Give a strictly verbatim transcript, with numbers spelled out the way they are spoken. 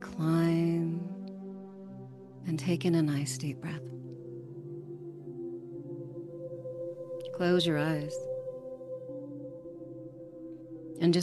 Climb and take in a nice deep breath. Close your eyes.